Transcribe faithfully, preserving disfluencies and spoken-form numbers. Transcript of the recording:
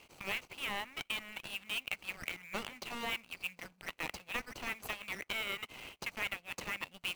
five p.m. in the evening. If you are in Mountain Time, you can convert that to whatever time zone you're in to find out what time it will be